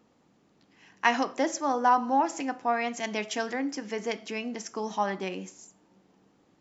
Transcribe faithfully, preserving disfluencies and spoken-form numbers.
I hope this will allow more Singaporeans and their children to visit during the school holidays